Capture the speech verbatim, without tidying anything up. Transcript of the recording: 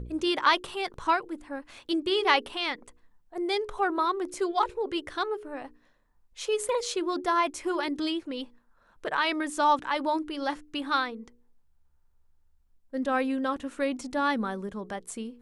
Indeed, I can't part with her. Indeed, I can't. And then poor Mama, too, what will become of her? She says she will die, too, and leave me. But I am resolved I won't be left behind." "And are you not afraid to die, my little Betsy?"